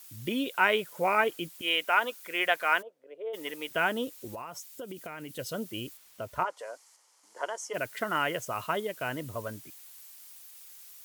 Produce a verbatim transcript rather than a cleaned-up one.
D ऐ Y इत्येतानि क्रीडकानि गृहे निर्मितानि वास्तविकानि च सन्ति तथा च धनस्य रक्षणाय साहाय्यकानि भवन्ति